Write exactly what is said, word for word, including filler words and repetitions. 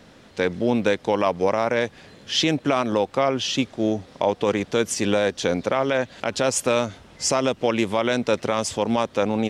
bun de colaborare și în plan local și cu autoritățile centrale. Această sală polivalentă transformată în unitatea